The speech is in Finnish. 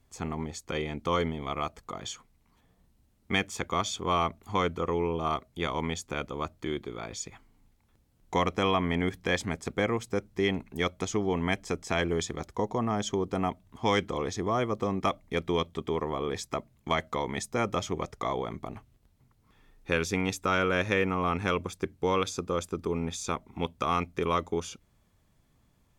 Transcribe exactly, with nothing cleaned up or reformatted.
metsänomistajien toimiva ratkaisu. Metsä kasvaa, hoito rullaa ja omistajat ovat tyytyväisiä. Kortelammin yhteismetsä perustettiin, jotta suvun metsät säilyisivät kokonaisuutena, hoito olisi vaivatonta ja tuotto turvallista, vaikka omistajat asuvat kauempana. Helsingistä ajelee Heinolaan helposti puolessa toista tunnissa, mutta Antti Lakus